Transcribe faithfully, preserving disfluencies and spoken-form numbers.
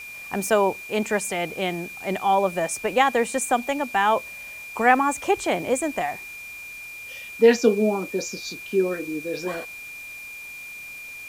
I'm so interested in, in all of this. But yeah, there's just something about Grandma's kitchen, isn't there? There's a warmth, there's a security, there's a